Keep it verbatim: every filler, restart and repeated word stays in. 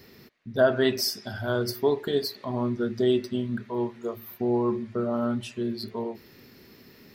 Davids has focused on the dating of the four branches of